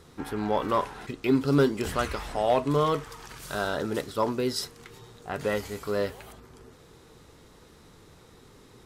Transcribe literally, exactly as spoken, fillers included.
and whatnot. You should implement just like a horde mode uh, in the next zombies. Uh, basically,